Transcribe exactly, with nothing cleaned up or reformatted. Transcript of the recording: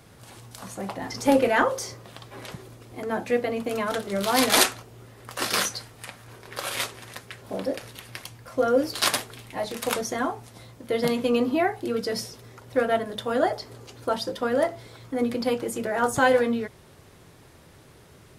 just like that. To take it out and not drip anything out of your liner, just hold it closed as you pull this out. If there's anything in here, you would just throw that in the toilet, flush the toilet, and then you can take this either outside or into your